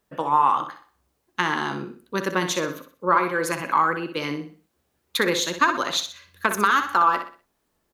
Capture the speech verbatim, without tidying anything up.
blog um, with a bunch of writers that had already been traditionally published. Because my thought